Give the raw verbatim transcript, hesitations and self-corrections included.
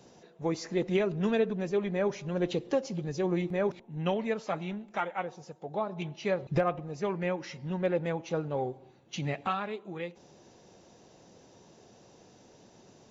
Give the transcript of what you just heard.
Voi scrie pe el numele Dumnezeului meu și numele cetății Dumnezeului meu, noul Ierusalim, care are să se pogoare din cer de la Dumnezeul meu și numele meu cel nou. Cine are urechi